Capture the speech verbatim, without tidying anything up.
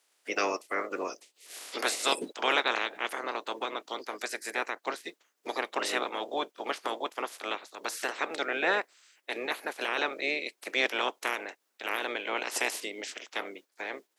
في دوت فاهم دلوقتي. بالظبط. بقول لك على حاجه، عارف احنا لو طبقنا الكوانتم فيزيكس ديت على الكرسي ممكن الكرسي يبقى موجود ومش موجود في نفس اللحظه، بس الحمد لله ان احنا في العالم ايه الكبير اللي هو بتاعنا، العالم اللي هو الاساسي مش الكمي، فاهم؟